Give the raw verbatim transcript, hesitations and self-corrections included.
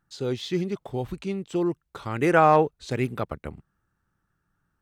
سٲزشہِ ہٕنٛدِ خوفہٕ كِنۍ ژوٚل کھانڈے راو سِرینگاپٹم۔